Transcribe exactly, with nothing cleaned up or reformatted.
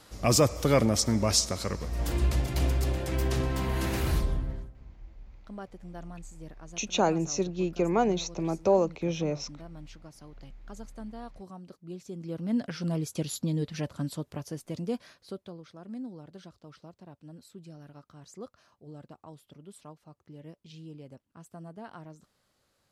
Азаттық арнасының бас тақырыбы. Чучалин Сергей Германович, стоматолог, Ижевск. Қазақстанда қоғамдық белсенділер мен журналистер үстінен өтіп жатқан сот процестерінде сотталушылар мен оларды жақтаушылар тарапынан судьяларға қарсылық, оларды ауыстыруды сұрау фактілері жиіледі. Астанада араздық